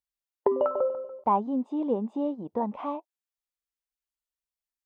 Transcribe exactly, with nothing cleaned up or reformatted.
打印机连接已断开。